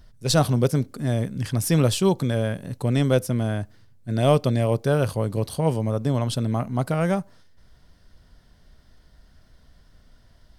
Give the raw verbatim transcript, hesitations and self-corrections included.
זה שאנחנו בעצם נכנסים לשוק, קונים בעצם מניות או ניירות ערך, או אגרות חוב, או מדדים, או לא משנה מה, מה כרגע.